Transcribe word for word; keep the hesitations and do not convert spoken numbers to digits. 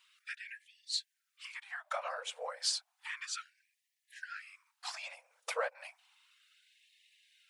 At intervals, he could hear Gunnar's voice and his own, crying, pleading, threatening.